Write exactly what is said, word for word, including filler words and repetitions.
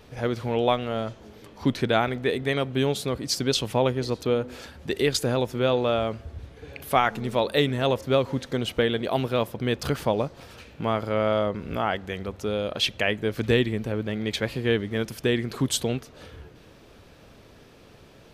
We hebben het gewoon lang uh, goed gedaan. Ik, de, ik denk dat het bij ons nog iets te wisselvallig is dat we de eerste helft wel uh, vaak, in ieder geval één helft wel goed kunnen spelen en die andere helft wat meer terugvallen. Maar uh, nou, ik denk dat uh, als je kijkt, de verdedigend hebben we denk ik niks weggegeven. Ik denk dat het verdedigend goed stond.